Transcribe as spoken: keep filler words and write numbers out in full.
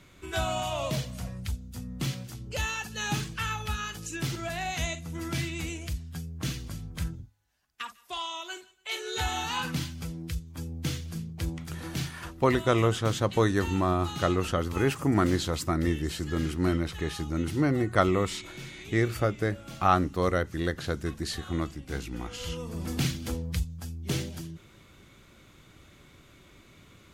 No, God knows I want to break free. I've fallen in love. Πολύ καλό σας απόγευμα, καλό σας βρίσκουμε. Αν ήσασταν ήδη συντονισμένες και συντονισμένοι, καλώς ήρθατε αν τώρα επιλέξατε τις συχνότητές μας.